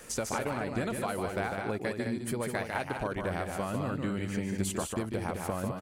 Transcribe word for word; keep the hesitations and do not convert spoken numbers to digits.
stuff. I don't identify with that. Like, I didn't feel like I had to party to have fun or do anything destructive to have fun.